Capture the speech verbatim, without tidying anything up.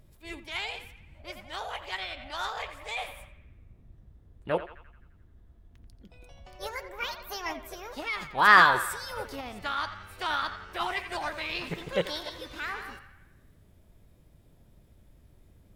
Few days? Is no one gonna acknowledge this? Nope. You look great, Zero Two. Yeah. Wow. I'll see you again. Stop, stop, don't ignore me. I think we gained a few pounds